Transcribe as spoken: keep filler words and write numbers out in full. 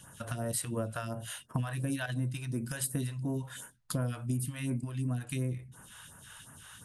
था, ऐसे हुआ था। हमारे कई राजनीतिक दिग्गज थे जिनको क- बीच में गोली मार के